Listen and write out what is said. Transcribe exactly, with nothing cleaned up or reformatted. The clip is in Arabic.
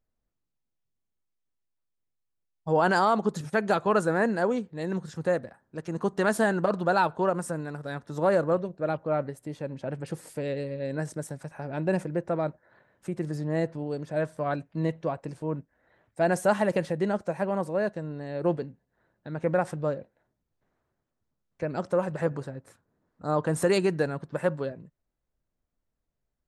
هو انا اه ما كنتش بشجع كوره زمان قوي لان ما كنتش متابع، لكن كنت مثلا برضو بلعب كوره. مثلا انا كنت أنا كنت صغير برضو كنت بلعب كوره على البلاي ستيشن، مش عارف بشوف آه، ناس مثلا فاتحه عندنا في البيت طبعا في تلفزيونات ومش عارف، وعلى النت وعلى التليفون. فانا الصراحه اللي كان شادني اكتر حاجه وانا صغير كان آه، روبن، لما كان بيلعب في البايرن. كان اكتر واحد بحبه ساعتها. اه وكان سريع جدا، انا كنت بحبه يعني.